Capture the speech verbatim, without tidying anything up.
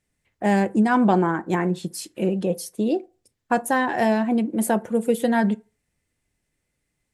Ee, inan bana yani hiç e, geç değil. Hatta e, hani mesela profesyonel